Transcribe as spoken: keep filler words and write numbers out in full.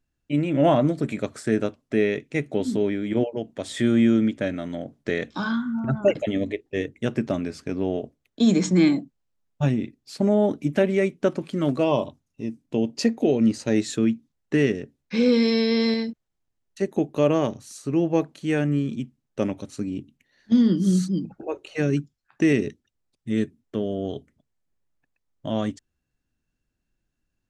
に、まあ、あの時学生だって、結構うん。そういうヨーロッパ周遊みたいなのって、ああ、何回かに分けてやってたんですけど、いいですね。はい、そのイタリア行った時のが、えっと、チェコに最初行って、へえ。チェコからスロバキアに行ったのか、次。うんうんうん。スロバキア行って、えっと、あ、